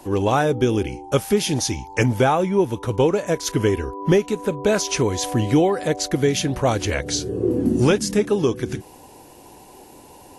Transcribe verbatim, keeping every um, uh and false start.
Reliability, efficiency, and value of a Kubota excavator make it the best choice for your excavation projects. Let's take a look at the